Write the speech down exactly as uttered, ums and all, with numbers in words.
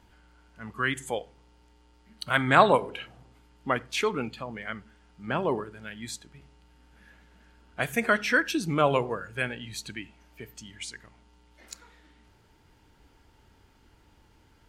I'm grateful. I'm mellowed. My children tell me I'm mellower than I used to be. I think our church is mellower than it used to be fifty years ago.